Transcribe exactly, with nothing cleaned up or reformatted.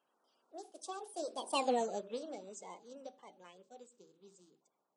Mister Chan said that several agreements are in the pipeline for the state visit.